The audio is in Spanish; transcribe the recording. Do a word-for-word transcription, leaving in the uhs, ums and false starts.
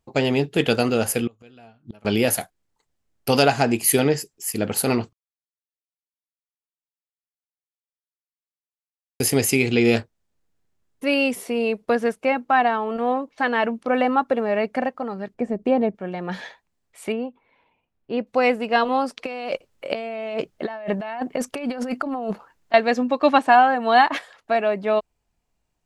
acompañamiento y tratando de hacerlos ver la, la realidad. O sea, todas las adicciones, si la persona no... No sé si me sigues la idea. Sí, sí, pues es que para uno sanar un problema, primero hay que reconocer que se tiene el problema, ¿sí? Y pues digamos que eh, la verdad es que yo soy como tal vez un poco pasado de moda, pero yo